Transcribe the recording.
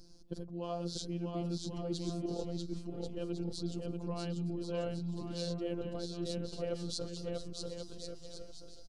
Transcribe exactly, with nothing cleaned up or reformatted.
If it was, it would be this place before, before the evidences of the crime were there, and were scared by those who care for such care for such.